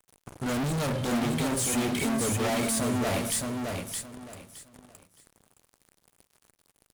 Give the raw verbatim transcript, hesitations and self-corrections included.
running up the little street in the bright sunlight.